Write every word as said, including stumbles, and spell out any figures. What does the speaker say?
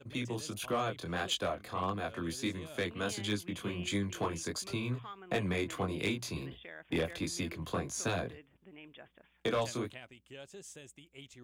People subscribed to Match dot com after receiving fake messages between June twenty sixteen and May twenty eighteen, the F T C complaint said. It also... Kathy Curtis says the